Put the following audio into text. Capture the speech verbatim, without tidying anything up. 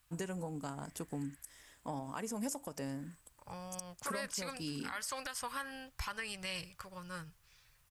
만드는 건가 조금 어, 아리송했었거든. 어, 그래, 그런 지금 기억이... 알쏭달쏭한 반응이네, 그거는.